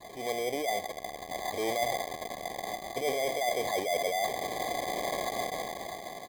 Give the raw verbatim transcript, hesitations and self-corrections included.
กินวันนี้หรือยังรู้ไหมเรื่องไร้ปลาเป็นไข่ใหญ่ไปแล้ว